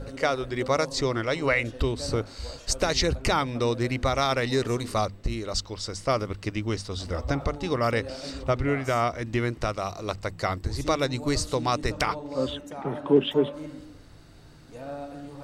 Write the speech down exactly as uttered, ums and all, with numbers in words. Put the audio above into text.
Il caso di riparazione, la Juventus sta cercando di riparare gli errori fatti la scorsa estate, perché di questo si tratta. In particolare la priorità è diventata l'attaccante. Si parla di questo Mateta.